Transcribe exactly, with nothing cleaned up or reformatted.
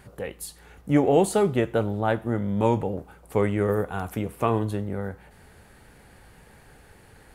updates. You also get the Lightroom Mobile for your uh, for your phones and your